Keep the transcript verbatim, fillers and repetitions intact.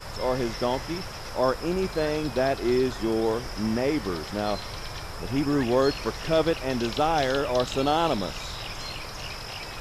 or his donkey or anything that is your neighbor's. Now, the Hebrew words for covet and desire are synonymous.